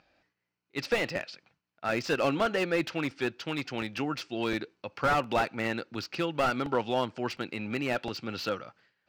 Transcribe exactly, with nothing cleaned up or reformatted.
It's fantastic. Uh, he said, on Monday, May twenty-fifth, twenty twenty, George Floyd, a proud black man, was killed by a member of law enforcement in Minneapolis, Minnesota.